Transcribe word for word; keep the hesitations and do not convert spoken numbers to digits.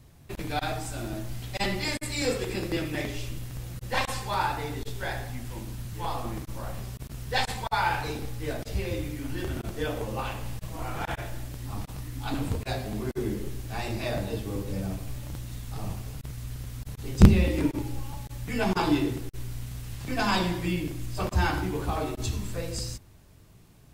to God's Son. And this is the condemnation. That's why they distract you from following Christ. That's why they, they'll tell you you're living a devil life. All right. Uh, I don't forgot the word. I ain't having this wrote down. Uh, they tell you, you know how you, you know how you be, sometimes people call you two-faced.